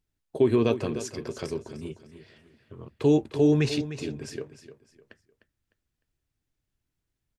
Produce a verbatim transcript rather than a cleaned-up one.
好評だったんですけど、家族に。とう、豆飯って言うんですよ。